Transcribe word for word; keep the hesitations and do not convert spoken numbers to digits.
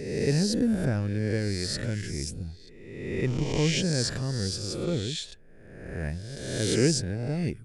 It has been found in various countries in proportion as commerce has flourished, and has risen in value.